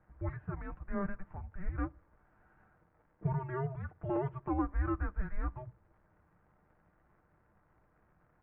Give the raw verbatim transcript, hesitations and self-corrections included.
Policiamento de Área de Fronteira, Coronel Luiz Cláudio Talavera de Azeredo,